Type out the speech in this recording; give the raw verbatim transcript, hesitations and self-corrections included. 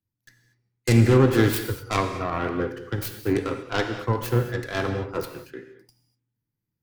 In villagers of Al-Nar lived principally of agriculture and animal husbandry.